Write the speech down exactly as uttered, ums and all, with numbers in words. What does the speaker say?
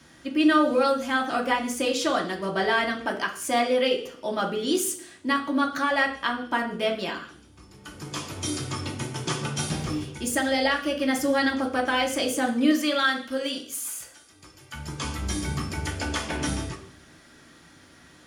Filipino World Health Organization nagbabala ng pag-accelerate o mabilis na kumakalat ang pandemya. Isang lalaki kinasuhan ng pagpatay sa isang New Zealand police.